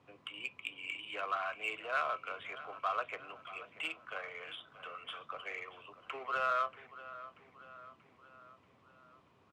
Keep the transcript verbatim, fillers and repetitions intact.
antic i, i a l'anella que circumvala aquest nucli antic, que és doncs, el carrer u d'octubre,